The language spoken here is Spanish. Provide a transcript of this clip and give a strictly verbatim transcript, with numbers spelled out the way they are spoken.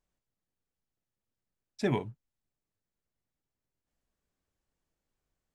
Sí, po.